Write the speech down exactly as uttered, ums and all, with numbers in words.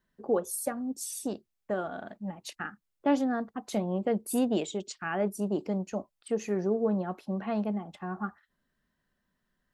过香气的奶茶，但是呢它整一个基底是茶的基底更重，就是如果你要评判一个奶茶的话，